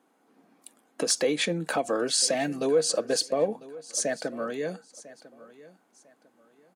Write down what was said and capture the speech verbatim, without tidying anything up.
The station covers San Luis Obispo, Santa Maria,